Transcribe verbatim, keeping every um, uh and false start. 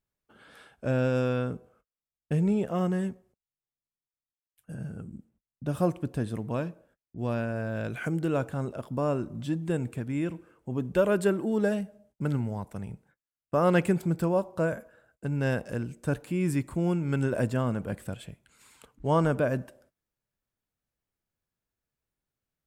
أه هني أنا أه دخلت بالتجربة والحمد لله كان الإقبال جدا كبير وبالدرجة الأولى من المواطنين. فأنا كنت متوقع أن التركيز يكون من الأجانب أكثر شيء. وأنا بعد